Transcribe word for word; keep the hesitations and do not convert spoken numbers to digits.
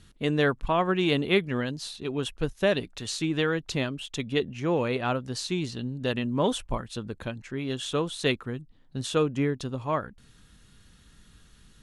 In their poverty and ignorance, it was pathetic to see their attempts to get joy out of the season that in most parts of the country is so sacred and so dear to the heart.